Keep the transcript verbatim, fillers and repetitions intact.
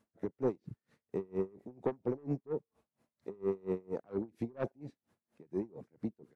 Replay, eh, un complemento eh, al wifi gratis, que te digo, repito, que